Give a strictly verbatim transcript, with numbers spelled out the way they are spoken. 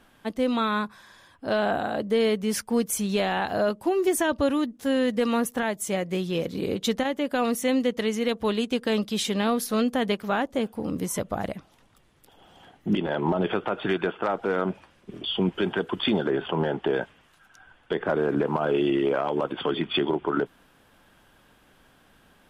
Tema de discuție. Cum vi s-a părut demonstrația de ieri? Citate ca un semn de trezire politică în Chișinău sunt adecvate? Cum vi se pare? Bine, manifestațiile de stradă sunt printre puținele instrumente pe care le mai au la dispoziție grupurile